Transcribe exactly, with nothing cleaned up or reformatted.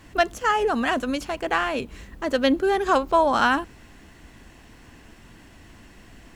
มันใช่หรอมันอาจจะไม่ใช่ก็ได้อาจจะเป็นเพื่อนเขาเปล่าวะ